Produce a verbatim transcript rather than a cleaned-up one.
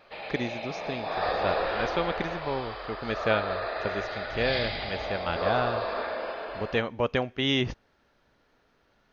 crise dos trinta, sabe? Mas foi uma crise boa, que eu comecei a fazer skincare, comecei a malhar, botei, botei um piercing.